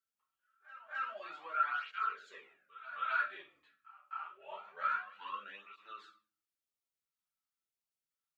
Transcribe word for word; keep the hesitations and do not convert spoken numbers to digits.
That was what I should have said, but I didn't. I walked right through an angler's